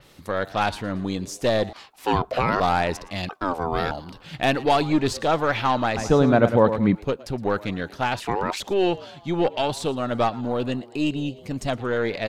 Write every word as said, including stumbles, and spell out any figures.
For our classroom, we instead feel paralyzed and overwhelmed. And while you discover how my silly metaphor can be put to work in your classroom or school, you will also learn about more than eighty contemporary